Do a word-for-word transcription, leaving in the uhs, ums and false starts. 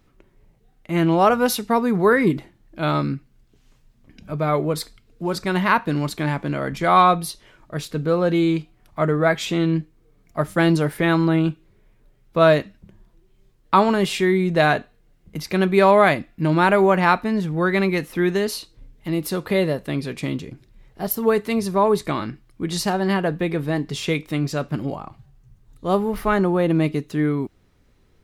And a lot of us are probably worried um, about what's what's going to happen, what's going to happen to our jobs, our stability, our direction, our friends, our family. But I want to assure you that it's going to be all right. No matter what happens, we're going to get through this, and it's okay that things are changing. That's the way things have always gone. We just haven't had a big event to shake things up in a while. Love will find a way to make it through